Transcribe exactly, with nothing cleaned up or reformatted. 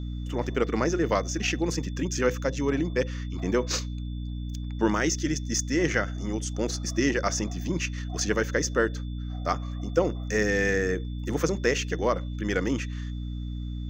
uma temperatura mais elevada. Se ele chegou no cento e trinta, você já vai ficar de orelha em pé, entendeu? Por mais que ele esteja em outros pontos, esteja a cento e vinte, você já vai ficar esperto, tá? Então, é... eu vou fazer um teste aqui agora, primeiramente.